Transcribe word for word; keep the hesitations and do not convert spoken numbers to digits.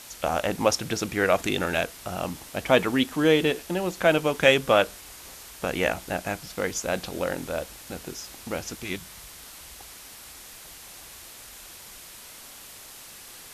Uh, it must have disappeared off the internet. Um, I tried to recreate it, and it was kind of okay, but but yeah, that, that was very sad to learn that, that this recipe